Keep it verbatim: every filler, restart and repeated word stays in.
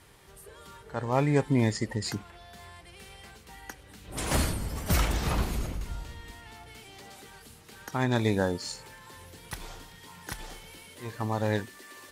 करवा ली अपनी ऐसी तैसी। फाइनली गाइस एक हमारा